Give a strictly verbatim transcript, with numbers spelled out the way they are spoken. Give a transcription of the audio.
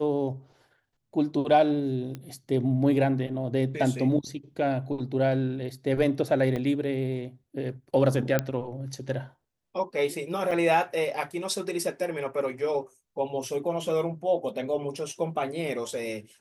impacto cultural este, muy grande, ¿no? De Sí, tanto sí. música, cultural, este, eventos al aire libre, eh, obras de teatro, etcétera. Ok, sí, no, en realidad eh, aquí no se utiliza el término, pero yo, como soy conocedor un poco, tengo muchos compañeros, eh,